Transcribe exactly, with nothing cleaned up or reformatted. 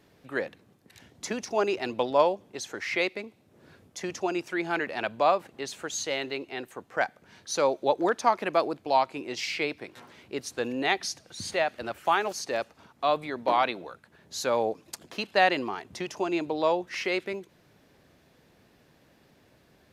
grid. two twenty and below is for shaping. two twenty, three hundred and above is for sanding and for prep. So what we're talking about with blocking is shaping. It's the next step and the final step of your body work. So keep that in mind. two twenty and below, shaping.